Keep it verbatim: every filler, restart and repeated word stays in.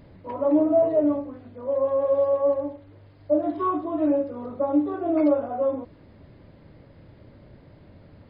Olamunaria no cuiso, el choco de nuestro tanto de nuevo.